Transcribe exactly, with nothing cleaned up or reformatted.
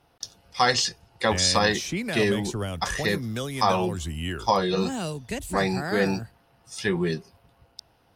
Pais gawsai gyw achub pawb coel wow, good for maen her. Gwyn fflywydd.